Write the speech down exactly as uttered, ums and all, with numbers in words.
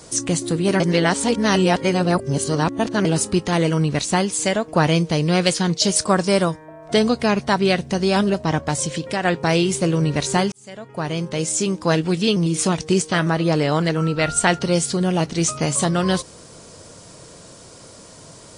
que estuvieron nella Sainalia de la Beugneso da parte nell'ospitale l'Universal cero cuarenta y nueve Sánchez Cordero. Tengo carta abierta de AMLO para pacificar al país del Universal cero cuarenta y cinco El bullying hizo artista a María León. El Universal tres uno La tristeza no nos